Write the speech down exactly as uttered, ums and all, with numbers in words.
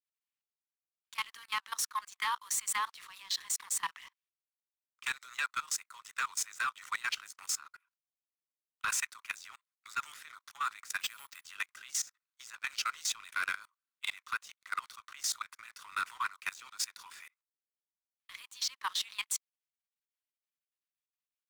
Caledonia Birds candidat au César du voyage responsable. Caledonia Birds est candidat au César du voyage responsable. À cette occasion, nous avons fait le point avec sa gérante et directrice, Isabelle Joly, sur les valeurs et les pratiques que l'entreprise souhaite mettre en avant à l'occasion de ces trophées. Rédigé par Juliette.